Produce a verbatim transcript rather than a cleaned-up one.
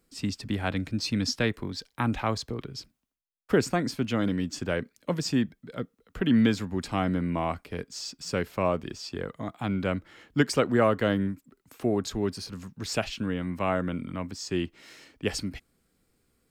to be had in consumer staples and house builders. Chris, thanks for joining me today. Obviously, a pretty miserable time in markets so far this year, and um, looks like we are going forward towards a sort of recessionary environment, and obviously the S and P